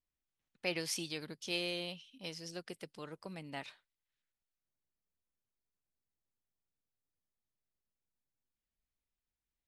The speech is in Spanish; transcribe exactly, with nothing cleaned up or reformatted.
Pero sí, yo creo que eso es lo que te puedo recomendar.